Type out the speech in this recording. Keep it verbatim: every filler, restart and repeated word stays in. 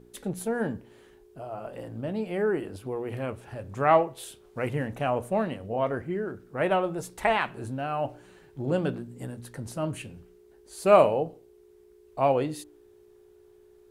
It's concern uh, in many areas where we have had droughts, right here in California, water here, right out of this tap is now limited in its consumption. So, always